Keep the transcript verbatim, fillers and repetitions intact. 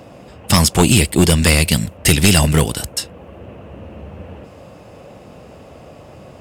fanns på Ekuddenvägen till villaområdet.